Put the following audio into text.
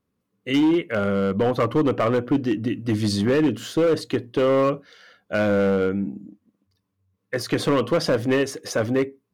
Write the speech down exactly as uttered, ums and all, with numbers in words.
Et, euh, bon, tantôt, on a parlé un peu des, des, des visuels et tout ça. Est-ce que tu as... Euh, est-ce que, selon toi, ça venait, ça venait